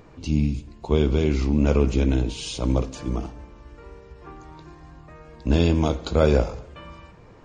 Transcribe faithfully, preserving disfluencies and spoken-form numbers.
Ti koje vežu nerođene sa mrtvima. Nema kraja